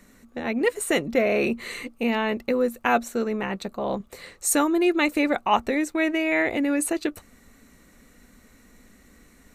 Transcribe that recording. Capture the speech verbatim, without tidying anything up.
magnificent day, and it was absolutely magical. So many of my favorite authors were there, and it was such a